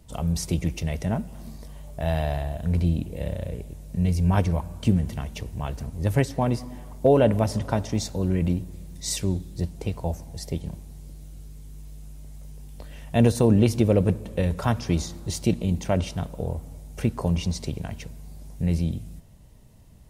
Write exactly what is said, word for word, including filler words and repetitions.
አምስት ስቴጆችን አይተናል እንግዲህ እነዚህ ማጆር አርጊውመንት ናቸው ማለት ነው the first one is all advanced countries already through the take off stage ነው and also less developed uh, countries still in traditional or precondition stage ናቸው እነዚህ